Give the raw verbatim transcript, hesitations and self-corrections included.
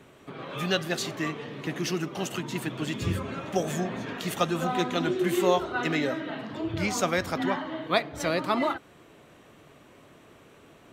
d'une adversité, quelque chose de constructif et de positif pour vous, qui fera de vous quelqu'un de plus fort et meilleur. Guy, ça va être à toi. Ouais, ça va être à moi.